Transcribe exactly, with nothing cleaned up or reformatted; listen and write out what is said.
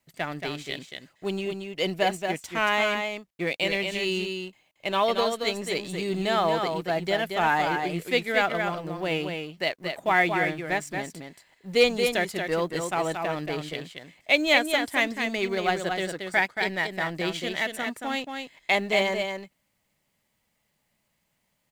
foundation. foundation. When you when you invest, invest your time, your energy, your energy and all and of those, all those things, things that you know, know that you've that identified, identified or you figure, you figure out along the way, way that, that require, require your investment, investment then, then you start, you start to build, to build a solid, solid foundation. foundation. And yeah, and yeah sometimes, sometimes you may you realize, realize that there's, that there's a, crack a crack in that, in that foundation, foundation at some, at some point, point, and then, and then